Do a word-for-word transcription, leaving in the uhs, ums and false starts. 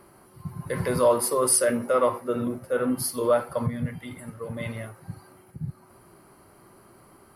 It is also a center of the Lutheran Slovak community in Romania.